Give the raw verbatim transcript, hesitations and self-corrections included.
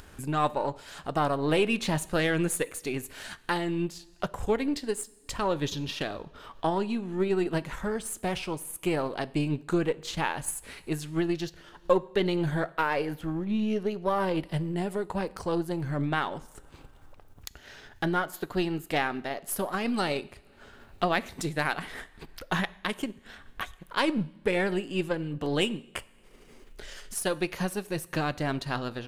novel about a lady chess player in the sixties, and according to this television show, all you really, like, her special skill at being good at chess is really just opening her eyes really wide and never quite closing her mouth. And that's the Queen's Gambit. So I'm like, oh, I can do that. I, I can, I, I barely even blink. So because of this goddamn television